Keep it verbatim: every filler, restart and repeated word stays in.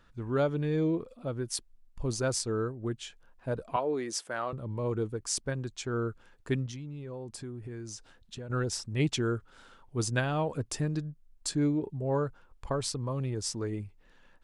the revenue of its possessor, which had always found a mode of expenditure congenial to his generous nature, was now attended to more parsimoniously,